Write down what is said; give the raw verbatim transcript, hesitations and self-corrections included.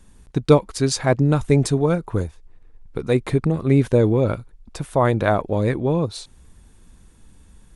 The doctors had nothing to work with, but they could not leave their work to find out why it was.